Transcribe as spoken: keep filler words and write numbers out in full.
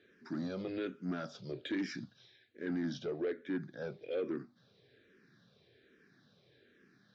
preeminent mathematician and is directed at other